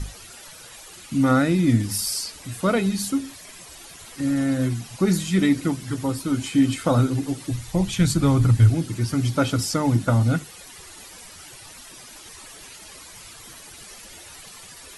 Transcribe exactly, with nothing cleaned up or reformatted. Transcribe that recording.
Mas, fora isso, é, coisas de direito que eu, que eu posso te, te falar. O- o- Qual que tinha sido a outra pergunta? Questão de taxação e tal, né?